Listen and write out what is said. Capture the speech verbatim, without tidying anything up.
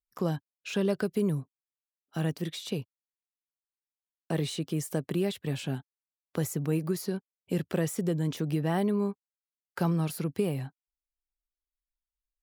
kla šalia kapinių, ar atvirkščiai? Ar ši keista priešprieša, pasibaigusių ir prasidedančių gyvenimų, kam nors rūpėjo?